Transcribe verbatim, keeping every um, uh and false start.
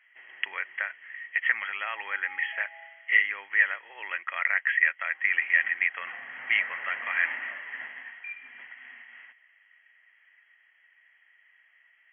että, että semmoiselle alueelle, missä ei ole vielä ollenkaan räksiä tai tilhiä, niin niitä on viikon tai kahden